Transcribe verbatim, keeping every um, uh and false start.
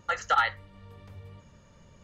I just died.